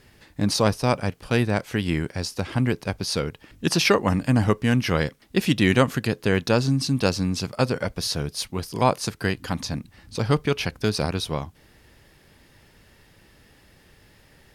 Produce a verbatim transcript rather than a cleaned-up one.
And so I thought I'd play that for you as the hundredth episode. It's a short one, and I hope you enjoy it. If you do, don't forget there are dozens and dozens of other episodes with lots of great content, so I hope you'll check those out as well.